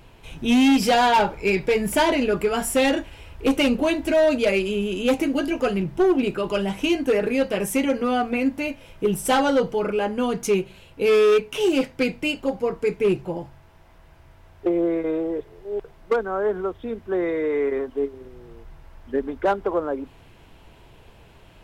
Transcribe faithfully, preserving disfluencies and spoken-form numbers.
y ya eh, pensar en lo que va a ser este encuentro y, y, y este encuentro con el público, con la gente de Río Tercero nuevamente el sábado por la noche. Eh, ¿Qué es Peteco por Peteco? Eh, bueno, es lo simple de, de mi canto con la guitarra.